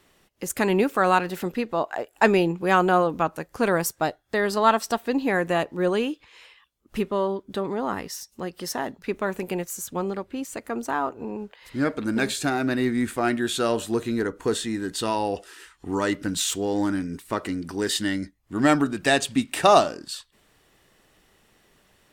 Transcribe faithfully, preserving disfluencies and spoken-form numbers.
is kind of new for a lot of different people. I, I mean, we all know about the clitoris, but there's a lot of stuff in here that really people don't realize. Like you said, people are thinking it's this one little piece that comes out. And Yep, and the next time any of you find yourselves looking at a pussy that's all ripe and swollen and fucking glistening, remember that that's because